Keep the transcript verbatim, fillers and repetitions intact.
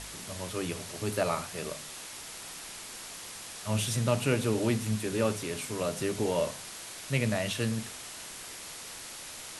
然后说以后不会再拉黑了。然后事情到这儿就我已经觉得要结束了，结果那个男生